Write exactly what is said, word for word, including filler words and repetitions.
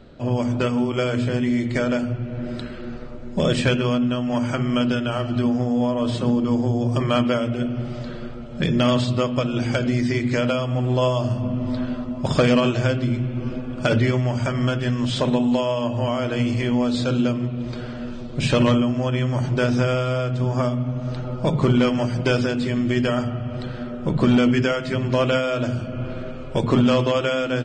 وحده لا شريك له، وأشهد أن محمدًا عبده ورسوله. أما بعد، فإن أصدق الحديث كلام الله، وخير الهدي هدي محمد صلى الله عليه وسلم، وشر الأمور محدثاتها، وكل محدثة بدعة، وكل بدعة ضلالة، وكل ضلالة